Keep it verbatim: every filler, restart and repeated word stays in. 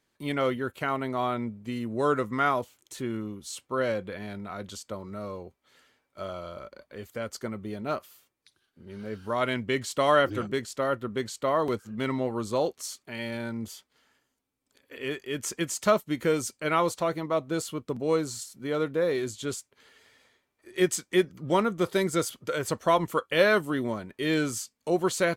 you know, you're counting on the word of mouth to spread, and I just don't know uh, if that's going to be enough. I mean, they've brought in big star after yeah. big star after big star with minimal results, and it, it's it's tough because, and I was talking about this with the boys the other day, is just it's it one of the things that's it's a problem for everyone is oversat